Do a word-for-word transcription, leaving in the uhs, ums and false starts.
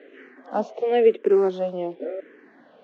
остановить приложение